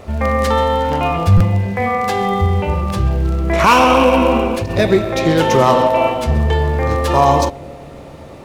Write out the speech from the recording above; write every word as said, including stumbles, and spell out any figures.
Count every teardrop that falls